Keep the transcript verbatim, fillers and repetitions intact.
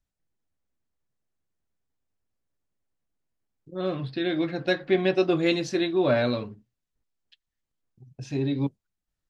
Não, os tira-gosto até com pimenta do reino e siriguela. Sirigu...